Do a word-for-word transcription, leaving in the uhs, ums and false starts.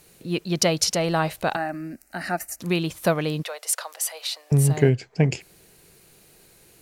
your, your day-to-day life. But um, I have really thoroughly enjoyed this conversation. Mm, so. Good, thank you.